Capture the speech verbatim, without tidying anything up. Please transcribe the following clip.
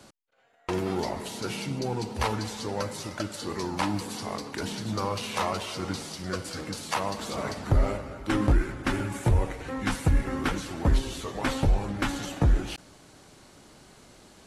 Said she wanna party, so I took her to the rooftop. Guess she's not shy, should've seen her take her socks. I grabbed the ribbon, fuck, you feel this way. She sucked my swan, this is weird.